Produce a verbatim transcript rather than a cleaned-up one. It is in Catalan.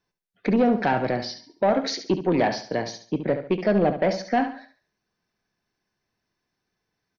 Crien cabres, porcs i pollastres i practiquen la pesca